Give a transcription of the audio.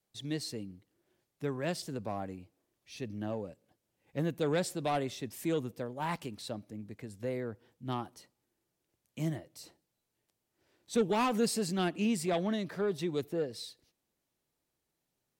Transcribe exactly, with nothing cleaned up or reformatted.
is missing, the rest of the body should know it. And that the rest of the body should feel that they're lacking something because they're not in it. So while this is not easy, I want to encourage you with this.